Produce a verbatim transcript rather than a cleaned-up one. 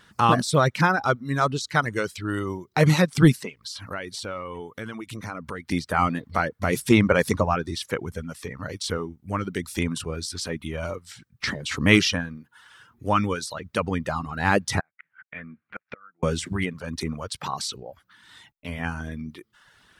Um, right. So I kind of, I mean, I'll just kind of go through, I've had three themes, right? So, and then we can kind of break these down by, by theme, but I think a lot of these fit within the theme, right? So one of the big themes was this idea of transformation. One was like doubling down on ad tech. And the third was reinventing what's possible. And